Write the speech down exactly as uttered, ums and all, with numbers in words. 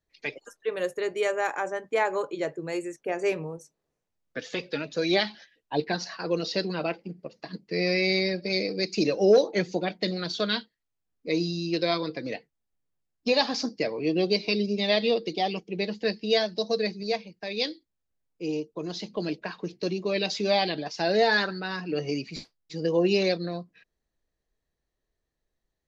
Perfecto. Los primeros tres días a, a Santiago y ya tú me dices qué hacemos. Perfecto, en ocho días alcanzas a conocer una parte importante de, de, de Chile o enfocarte en una zona y ahí yo te voy a contar, mira, llegas a Santiago, yo creo que es el itinerario, te quedan los primeros tres días, dos o tres días, está bien, eh, conoces como el casco histórico de la ciudad, la plaza de armas, los edificios de gobierno,